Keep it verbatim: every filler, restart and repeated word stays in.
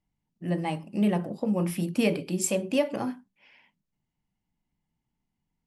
lần này nên là cũng không muốn phí tiền để đi xem tiếp nữa.